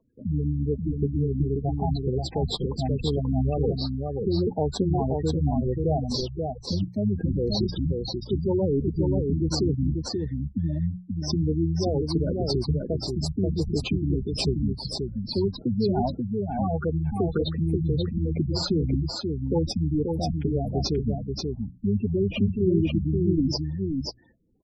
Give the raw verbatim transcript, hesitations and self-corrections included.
stretch to stretch among others. We also monitor monitor deaths. In many cases, the delay, the delay, decision, decision. Some of the results of that decision affects the speed with which you make the decision. So it's figuring out how focus communicators can make a decision, or to be a factor of that decision. Incubation theory should be used